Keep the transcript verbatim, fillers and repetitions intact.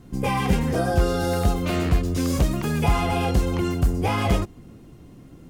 Daddy cool.